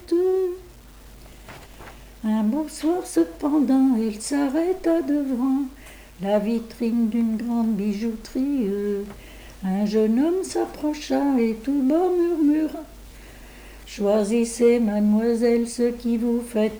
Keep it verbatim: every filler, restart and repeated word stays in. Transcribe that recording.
tout. Un beau soir cependant, il s'arrêta devant la vitrine d'une grande bijouterie. Un jeune homme s'approcha et tout bas murmura: choisissez, mademoiselle, ce qui vous fait